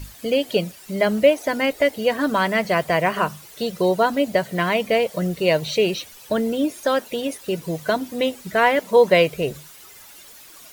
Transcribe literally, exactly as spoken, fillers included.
लेकिन लंबे समय तक यह माना जाता रहा कि गोवा में दफनाए गए उनके अवशेष उन्नीस सौ तीस के भूकंप में गायब हो गए थे।